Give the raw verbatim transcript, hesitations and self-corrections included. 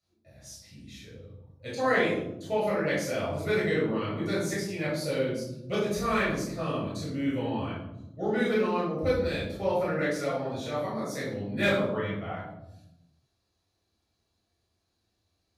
S T show. Atari twelve hundred X L has been a good run. We've done sixteen episodes, but the time has come to move on. We're moving on. We're putting the twelve hundred X L on the shelf. I'm not saying we'll never bring it back.